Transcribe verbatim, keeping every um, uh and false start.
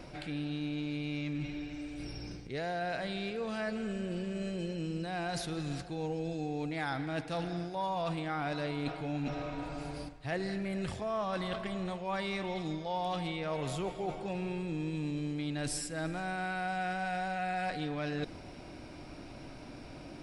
يا أيها الناس اذكروا نعمة الله عليكم هل من خالق غير الله يرزقكم من السماء والأرض